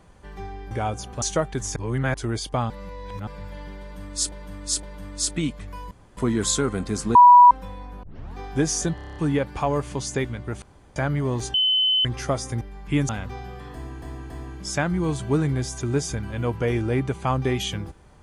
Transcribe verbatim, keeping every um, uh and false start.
God's plan instructed Samuel to respond. No. Sp sp speak, for your servant is listening. This simple yet powerful statement reflects Samuel's trust in he and plan. Samuel's willingness to listen and obey laid the foundation